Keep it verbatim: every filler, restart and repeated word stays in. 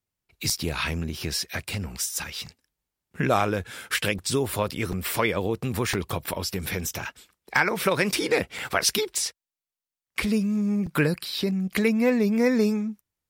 ist ihr heimliches Erkennungszeichen. Lale streckt sofort ihren feuerroten Wuschelkopf aus dem Fenster. »Hallo Florentine, was gibt's?« »Kling, Glöckchen, klingelingeling«,